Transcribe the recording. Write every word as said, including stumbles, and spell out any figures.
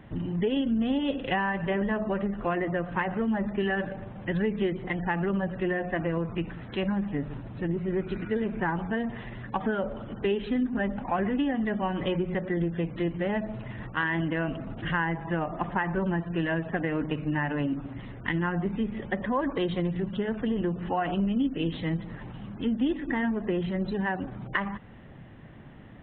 they may uh, develop what is called as a fibromuscular ridges and fibromuscular subaortic stenosis. So this is a typical example of a patient who has already undergone A V septal defect repair and uh, has uh, a fibromuscular subaortic narrowing. And now this is a third patient. If you carefully look for in many patients, in these kind of patients you have